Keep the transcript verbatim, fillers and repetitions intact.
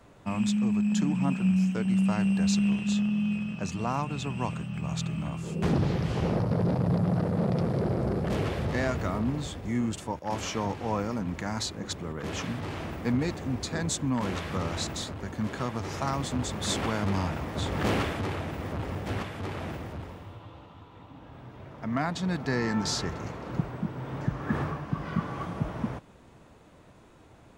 Sounds over two hundred thirty-five decibels, as loud as a rocket blasting off. Air guns, used for offshore oil and gas exploration, emit intense noise bursts that can cover thousands of square miles. Imagine a day in the city.